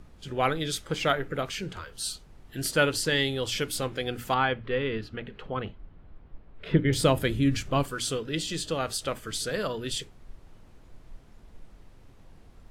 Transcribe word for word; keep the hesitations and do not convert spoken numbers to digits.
So why don't you just push out your production times? Instead of saying you'll ship something in five days, make it twenty. Give yourself a huge buffer so at least you still have stuff for sale. At least you